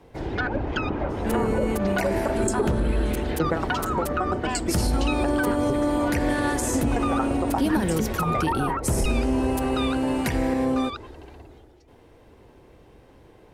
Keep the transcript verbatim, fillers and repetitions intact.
gemallos punkt de